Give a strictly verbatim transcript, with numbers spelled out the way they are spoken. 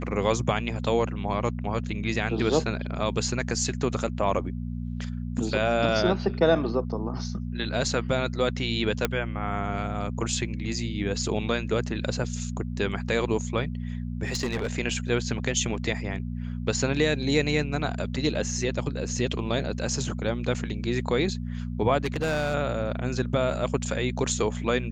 غصب عني هطور المهارات مهارات الانجليزي عندي، بس انا بالظبط. اه بس انا كسلت ودخلت عربي. بالظبط نفس نفس الكلام بالظبط والله. فللاسف بقى انا دلوقتي بتابع مع كورس انجليزي بس اونلاين دلوقتي، للاسف كنت محتاج اخده اوفلاين بحيث ان يبقى في نشر كده، بس ما كانش متاح يعني. بس انا ليا ليا نيه ان انا ابتدي الاساسيات، اخد الاساسيات اونلاين اتاسس والكلام ده في الانجليزي كويس، وبعد كده انزل بقى اخد في اي كورس اوفلاين